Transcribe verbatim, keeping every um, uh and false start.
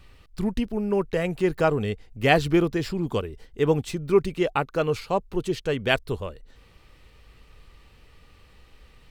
ত্রুটিপূর্ণ ট্যাঙ্কের কারণে গ্যাস বেরোতে শুরু করে এবং ছিদ্রটিকে আটকানোর সব প্রচেষ্টাই ব্যর্থ হয়।